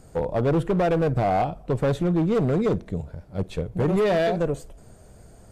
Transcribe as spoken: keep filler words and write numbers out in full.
तो अगर उसके बारे में था तो फैसलों की ये नोयत क्यों है? अच्छा, फिर ये है